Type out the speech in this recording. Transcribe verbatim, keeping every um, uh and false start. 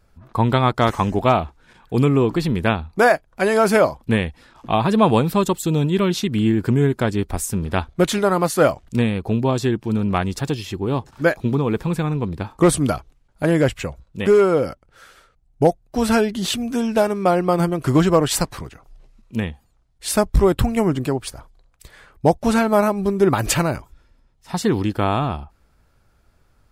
건강학과 광고가 오늘로 끝입니다. 네, 안녕히 가세요. 네, 아, 하지만 원서 접수는 일월 십이일 금요일까지 받습니다. 며칠 더 남았어요. 네, 공부하실 분은 많이 찾아주시고요. 네, 공부는 원래 평생 하는 겁니다. 그렇습니다. 안녕히 가십시오. 네. 그 먹고 살기 힘들다는 말만 하면 그것이 바로 시사 프로죠. 네, 시사 프로의 통념을 좀 깨봅시다. 먹고 살만한 분들 많잖아요. 사실 우리가